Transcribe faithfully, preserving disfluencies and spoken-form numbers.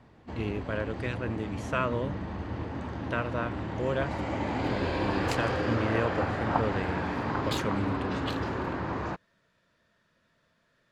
Eh, para lo que es renderizado tarda horas para renderizar un video, por ejemplo, de ocho minutos.